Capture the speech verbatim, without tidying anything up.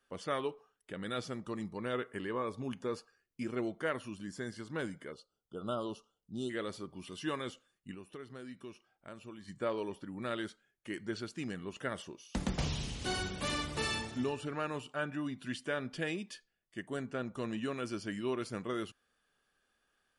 pasado que amenazan con imponer elevadas multas y revocar sus licencias médicas. Granados niega las acusaciones y los tres médicos han solicitado a los tribunales que desestimen los casos. Los hermanos Andrew y Tristan Tate, que cuentan con millones de seguidores en redes sociales,